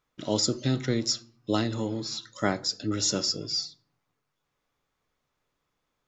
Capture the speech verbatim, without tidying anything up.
It also penetrates blind holes, cracks, and recesses.